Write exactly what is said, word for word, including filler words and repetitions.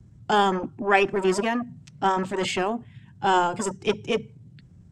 um, write reviews again um, for this show because uh, it, it, it